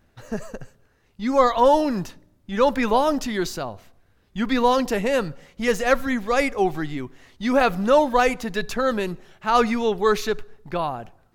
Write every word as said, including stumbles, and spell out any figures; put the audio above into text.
You are owned. You don't belong to yourself. You belong to Him. He has every right over you. You have no right to determine how you will worship God.